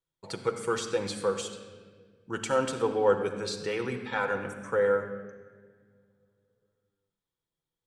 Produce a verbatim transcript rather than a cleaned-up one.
to put first things first. Return to the Lord with this daily pattern of prayer